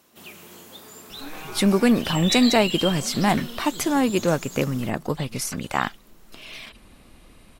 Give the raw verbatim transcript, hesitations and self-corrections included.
중국은 경쟁자이기도 하지만 파트너이기도 하기 때문이라고 밝혔습니다.